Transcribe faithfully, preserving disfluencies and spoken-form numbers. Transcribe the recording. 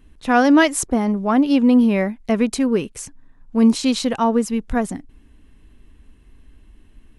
Charlie might spend one evening here every two weeks, when she should always be present.